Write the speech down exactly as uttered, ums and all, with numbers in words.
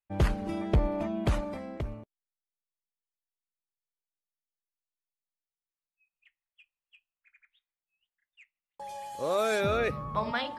Oi, oi. Oh my